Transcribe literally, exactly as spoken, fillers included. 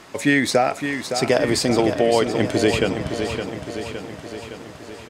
Fuse that, fuse that, to get every single board in position. In position, in position, in position.